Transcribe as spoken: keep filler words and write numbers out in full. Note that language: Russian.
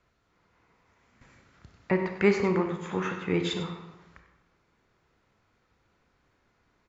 эту песню будут слушать вечно